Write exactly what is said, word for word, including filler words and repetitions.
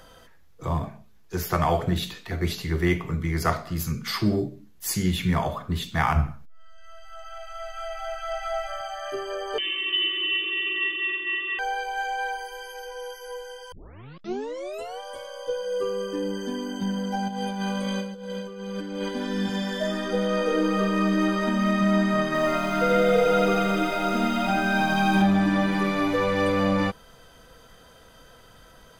äh, ist dann auch nicht der richtige Weg. Und wie gesagt, diesen Schuh ziehe ich mir auch nicht mehr an.